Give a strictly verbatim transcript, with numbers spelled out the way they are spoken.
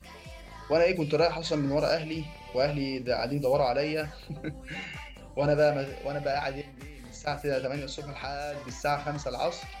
وانا ايه كنت رايح اصلا من ورا اهلي، واهلي ده قاعدين يدوروا عليا. وانا بقى وانا بقى قاعد من الساعه تمانية الصبح لحد الساعه خمسة العصر